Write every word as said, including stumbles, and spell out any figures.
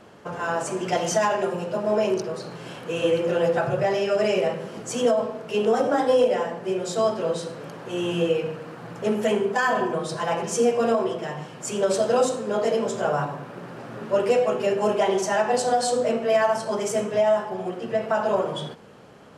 a sindicalizarnos en estos momentos eh, dentro de nuestra propia ley obrera, sino que no hay manera de nosotros eh, enfrentarnos a la crisis económica si nosotros no tenemos trabajo. ¿Por qué? Porque organizar a personas subempleadas o desempleadas con múltiples patronos